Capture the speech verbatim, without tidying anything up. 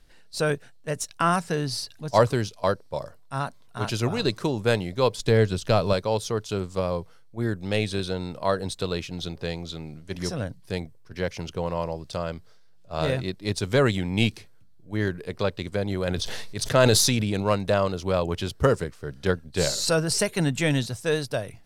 So that's Arthur's... What's Arthur's it? Art Bar, Art, Art which is a bar. really cool venue. You go upstairs, it's got like all sorts of uh, weird mazes and art installations and things and video Excellent. thing projections going on all the time. Uh, yeah. it, it's a very unique, weird, eclectic venue, and it's it's kind of seedy and run down as well, which is perfect for Dirk Der. So the second of June is a Thursday.